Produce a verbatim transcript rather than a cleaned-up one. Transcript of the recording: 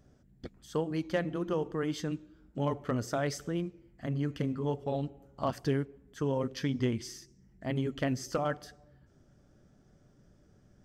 So we can do the operation more precisely, and you can go home after two or three days, and you can start